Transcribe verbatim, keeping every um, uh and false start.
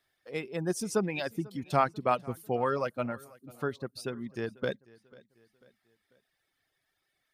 and this is something I think you've talked about before, like on our first episode we did, but